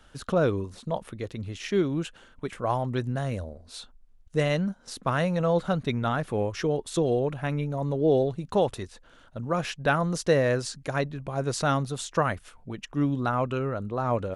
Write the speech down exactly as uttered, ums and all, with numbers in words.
his clothes, not forgetting his shoes, which were armed with nails. Then, spying an old hunting knife or short sword hanging on the wall, he caught it, and rushed down the stairs, guided by the sounds of strife, which grew louder and louder